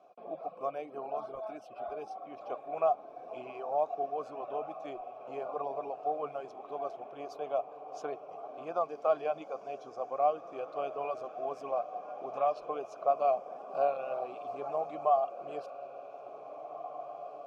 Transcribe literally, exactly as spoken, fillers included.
ukupno negdje uloženo trideset do četrdeset tisuća kuna i ovako vozilo dobiti je vrlo, vrlo povoljno i zbog toga smo prije svega sretni. I jedan detalj ja nikad neću zaboraviti, a to je dolazak vozila u Draškovec kada e, je mnogima mjesto